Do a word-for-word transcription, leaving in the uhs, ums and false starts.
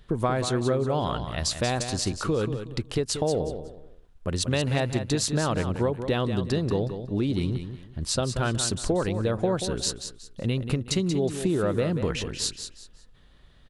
Supervisor rode on as fast as he could to Kit's Hole, but his men had to dismount and grope down the dingle, leading and sometimes supporting their horses, and in continual fear of ambushes.